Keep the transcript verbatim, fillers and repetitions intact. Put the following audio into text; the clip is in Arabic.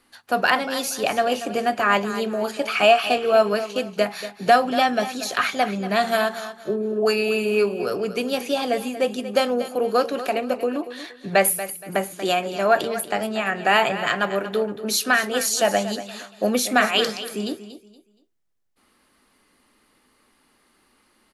طب أنا ماشي، أنا واخد هنا تعليم وواخد حياة حلوة واخد دولة مفيش أحلى منها و... و- والدنيا فيها لذيذة جدا وخروجات والكلام ده كله. بس بس يعني اللي هو ايه مستغني عن ده ان أنا برضو مش مع ناس شبهي ومش مع عيلتي.